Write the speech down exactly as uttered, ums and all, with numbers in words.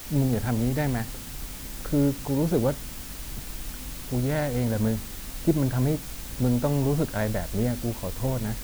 มึงอย่าทำนี้ได้ไหมคือกูรู้สึกว่ากูแย่เองแหละมึงที่มันทำให้มึงต้องรู้สึกอะไรแบบนี้กูขอโทษนะ